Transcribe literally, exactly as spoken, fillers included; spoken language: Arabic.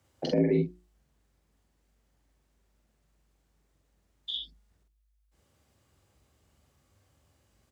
هتعمل ايه؟